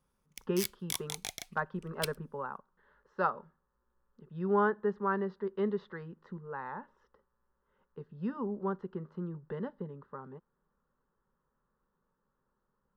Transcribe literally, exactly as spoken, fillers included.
gatekeeping by keeping other people out. So, if you want this wine industry to last, if you want to continue benefiting from it,